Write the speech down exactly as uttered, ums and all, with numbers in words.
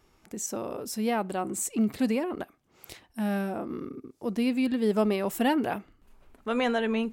Det är så, så jädrans inkluderande. Um, och det vill vi vara med och förändra. Vad menar du med